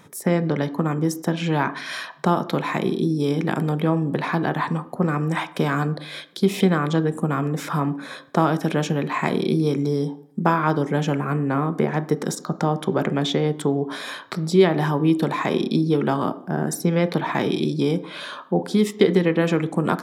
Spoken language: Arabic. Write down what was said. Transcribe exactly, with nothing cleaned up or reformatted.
تساعده ليكون عم يسترجع طاقته الحقيقية، لأنه اليوم بالحلقة رح نكون عم نحكي عن كيف فينا عن جد نكون عم نفهم طاقة الرجل الحقيقية اللي بعدوا الرجل عنا بعدة إسقاطات وبرمجات وتضييع لهويته الحقيقية ولسماته الحقيقية، وكيف بيقدر الرجل يكون أكثر